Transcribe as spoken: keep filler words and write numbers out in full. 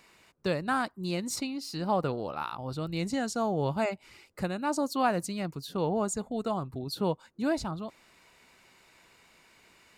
对，那年轻时候的我啦，我说年轻的时候我会可能那时候做爱的经验不错，或者是互动很不错，你就会想说